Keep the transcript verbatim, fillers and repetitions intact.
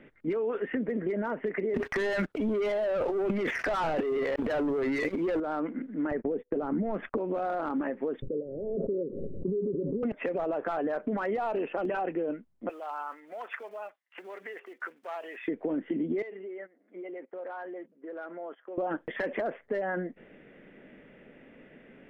Eu sunt înclinat să cred că e o mișcare de-a lui. El a mai fost pe la Moscova, a mai fost pe la Ote, pune ceva la cale. Acum iarăși aleargă la Moscova și vorbește că are și consilieri electorale de la Moscova. Și această